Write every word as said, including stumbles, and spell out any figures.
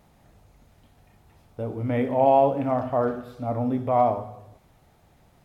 that we may all in our hearts not only bow,